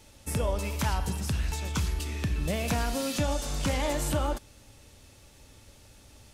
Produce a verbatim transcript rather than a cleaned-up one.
네 앞에서 사라져줄게. 내가 부족해서